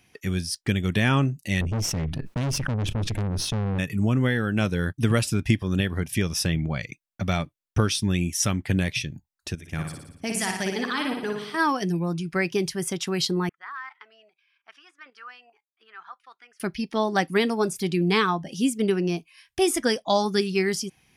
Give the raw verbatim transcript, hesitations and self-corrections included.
it was going to go down, and he saved it. Basically, we're supposed to kind of assume that in one way or another, the rest of the people in the neighborhood feel the same way about personally some connection to the council. Exactly. And I don't know how in the world you break into a situation like that. I mean, if he's been doing, you know, helpful things for people like Randall wants to do now, but he's been doing it basically all the years he's